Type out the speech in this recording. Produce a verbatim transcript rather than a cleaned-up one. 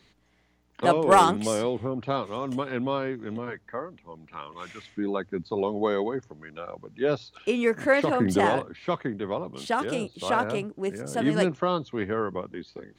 The oh, Bronx. In my old hometown. Oh, in, my, in my in my current hometown, I just feel like it's a long way away from me now. But yes, in your current shocking hometown, devel- shocking development. Shocking, yes, shocking with yeah. something Even like. Even in France, we hear about these things.